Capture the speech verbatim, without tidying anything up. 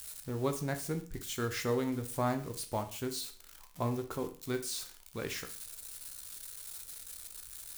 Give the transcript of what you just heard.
There was an excellent picture showing the find of sponges on the Koettlitz Glacier.